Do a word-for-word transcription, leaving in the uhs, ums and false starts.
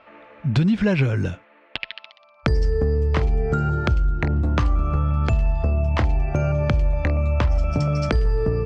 Denis Flageol.